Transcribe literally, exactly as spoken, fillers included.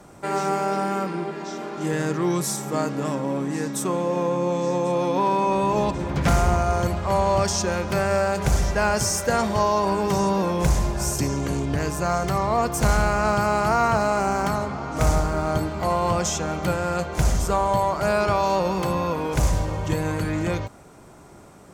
یه روز فدای تو، من عاشق دسته ها سینه زناتم، من عاشق زائرا